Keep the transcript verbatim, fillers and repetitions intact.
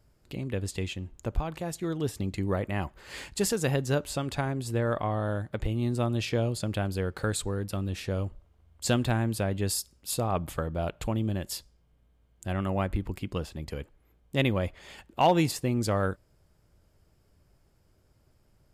Game Devastation, the podcast you are listening to right now. Just as a heads up, sometimes there are opinions on the show. Sometimes there are curse words on this show. Sometimes I just sob for about twenty minutes. I don't know why people keep listening to it. Anyway, all these things are